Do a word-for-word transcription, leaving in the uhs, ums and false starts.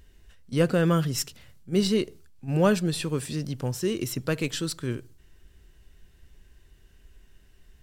il y a quand même un risque. Mais j'ai, moi, je me suis refusé d'y penser et c'est pas quelque chose que